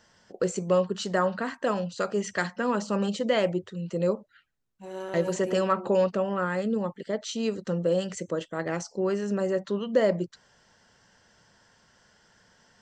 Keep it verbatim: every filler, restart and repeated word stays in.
esse banco te dá um cartão, só que esse cartão é somente débito, entendeu? Aí Ah, você tem uma entendi. conta online, um aplicativo também, que você pode pagar as coisas, mas é tudo débito.